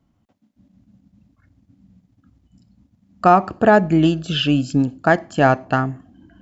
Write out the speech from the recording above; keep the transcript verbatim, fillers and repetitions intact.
как продлить жизнь котята